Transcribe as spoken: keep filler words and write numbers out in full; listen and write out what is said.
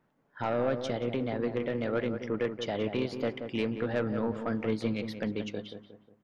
However, Charity Navigator never included charities that claim to have no fundraising expenditures.